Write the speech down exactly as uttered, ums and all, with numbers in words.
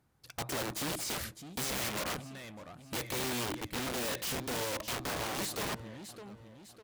атлантійців із Неймора, який буде чи то антагоністом,